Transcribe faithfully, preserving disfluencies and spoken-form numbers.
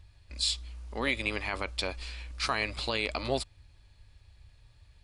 Or you can even have it uh, try and play a multiple